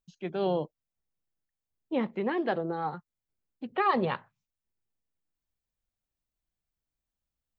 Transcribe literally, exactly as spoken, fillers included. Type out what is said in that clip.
ですけど、いやってなんだろうな。ピターニャ。